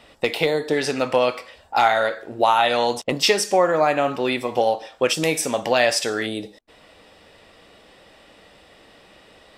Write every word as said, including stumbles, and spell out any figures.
The characters in the book are wild and just borderline unbelievable, which makes them a blast to read.